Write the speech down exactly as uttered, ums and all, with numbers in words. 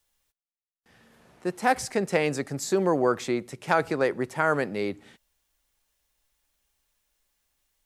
The text contains a consumer worksheet to calculate retirement need